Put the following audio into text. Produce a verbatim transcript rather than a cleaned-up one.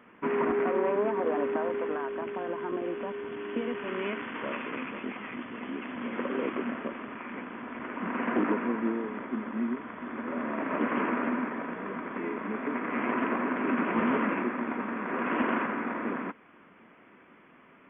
Armenias organizado por la Casa de las Américas quiere unir.